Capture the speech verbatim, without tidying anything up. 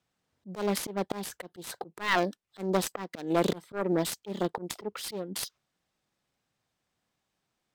De la seva tasca episcopal en destaquen les reformes i reconstruccions.